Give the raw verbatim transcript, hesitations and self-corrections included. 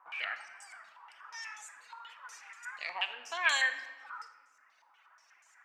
There. They're having fun.